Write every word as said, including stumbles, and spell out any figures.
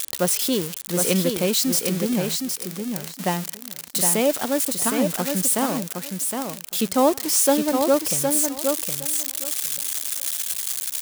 'Twas he, with invitations to invitations to dinner, that, to save a little time for himself, he told his servant Wilkins